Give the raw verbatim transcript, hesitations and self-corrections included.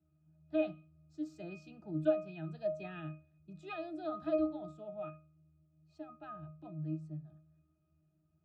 嘿，是谁辛苦赚钱养这个家啊？你居然用这种态度跟我说话！象爸蹦的一声啊，